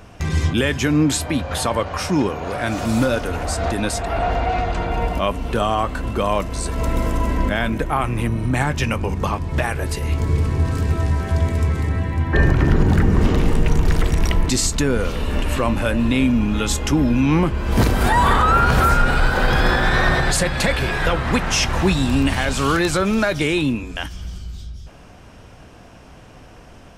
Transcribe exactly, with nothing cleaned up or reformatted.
Legend speaks of a cruel and murderous dynasty, of dark gods and unimaginable barbarity. Disturbed from her nameless tomb, Seteki, the Witch Queen, has risen again.